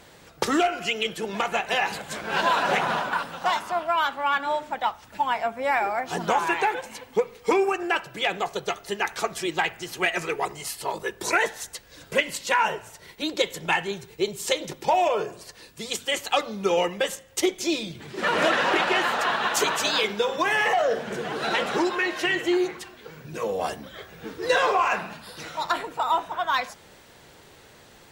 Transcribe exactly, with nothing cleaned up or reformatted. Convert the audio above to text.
plunging into Mother Earth. That's a rather unorthodox point of view, isn't it? Unorthodox? Who, who would not be unorthodox in a country like this where everyone is so repressed? Prince Charles, he gets married in Saint Paul's. There's this enormous titty. The biggest titty in the world. And who measures it? No one. No one! Well, I, I, I, I,